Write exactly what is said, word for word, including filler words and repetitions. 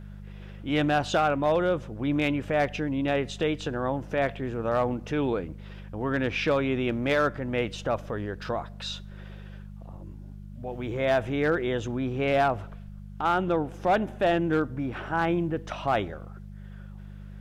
E M S Automotive, we manufacture in the United States in our own factories with our own tooling. And we're going to show you the American-made stuff for your trucks. Um, what we have here is we have on the front fender behind the tire,